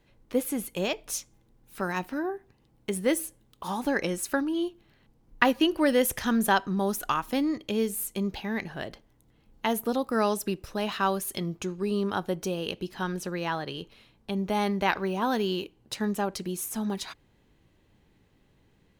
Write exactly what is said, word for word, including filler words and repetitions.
This is it? Forever? Is this all there is for me? I think where this comes up most often is in parenthood. As little girls, we play house and dream of the day it becomes a reality. And then that reality turns out to be so much harder.